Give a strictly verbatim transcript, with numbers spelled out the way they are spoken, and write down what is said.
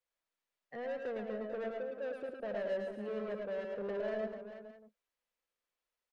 Ah, sí, me tengo que lo apunto así para ver si ella puede colaborar.